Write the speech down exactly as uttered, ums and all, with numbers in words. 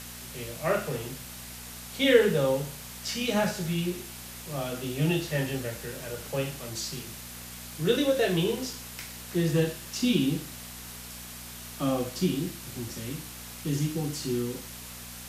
okay, our claim. Here, though, t has to be uh, the unit tangent vector at a point on C. Really what that means is that t of t, you can say, is equal to